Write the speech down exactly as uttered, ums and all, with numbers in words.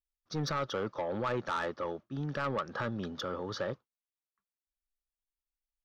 尖沙咀廣威大道邊間雲吞麵最好食？